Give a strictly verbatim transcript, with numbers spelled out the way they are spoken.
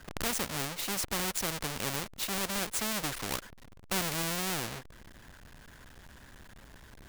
Presently she spied something in it she had not seen before, and drew near.